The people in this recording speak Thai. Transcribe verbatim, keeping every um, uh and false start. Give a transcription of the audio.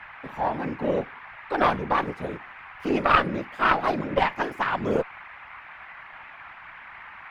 ขอเงินกูก็นอนอยู่บ้านเฉยๆที่บ้านมีข้าวให้มึงแดกทั้งสามมื้อ